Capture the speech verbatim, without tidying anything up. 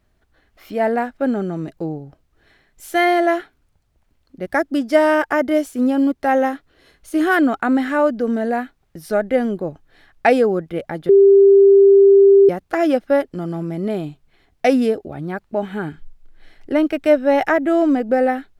fia la ƒe nɔnɔme o. Sẽe la, ɖekakpui dzaa aɖe si nye nutala si hã nɔ amehawo dome la zɔ ɖe ŋgɔ eye wòɖe adzɔge yeata yeƒe nɔnɔme nɛ eye wòanya kpɔ hã. Le ŋkeke ʋɛ aɖewo megbe la,